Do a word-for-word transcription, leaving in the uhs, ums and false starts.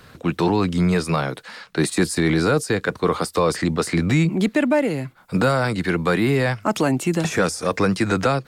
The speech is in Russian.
культурологи не знают. То есть те цивилизации, о которых осталось либо следы... Гиперборея. Да, Гиперборея. Атлантида. Сейчас, Атлантида, да.